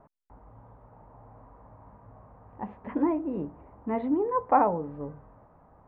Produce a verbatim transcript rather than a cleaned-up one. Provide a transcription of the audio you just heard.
Останови, нажми на паузу.